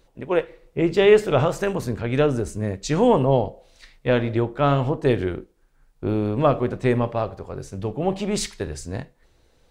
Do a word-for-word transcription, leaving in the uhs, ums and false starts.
でこれ エイチアイエス とかハウステンボスに限らずですね、地方のやはり旅館ホテル、まあこういったテーマパークとかですね、どこも厳しくてですね、